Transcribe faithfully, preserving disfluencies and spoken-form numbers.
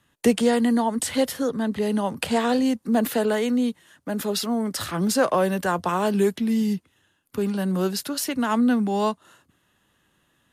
det giver en enorm tæthed, man bliver enormt kærlig, man falder ind i, man får sådan nogle tranceøjne, der er bare lykkelige på en eller anden måde. Hvis du har set en ammende mor